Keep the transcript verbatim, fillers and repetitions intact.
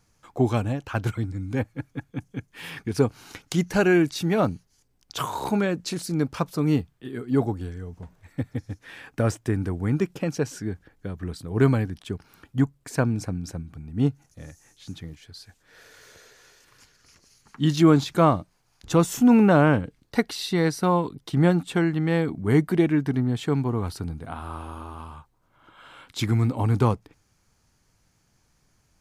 곡 안에 다 들어있는데 그래서 기타를 치면 처음에 칠 수 있는 팝송이 요, 요 곡이에요. 요거. Dust in the Wind, 캔사스가 불렀습니다. 오랜만에 듣죠. 육삼삼삼 번님이 예, 신청해 주셨어요. 이지원 씨가 저 수능날 택시에서 김현철님의 왜 그래를 들으며 시험 보러 갔었는데 아 지금은 어느덧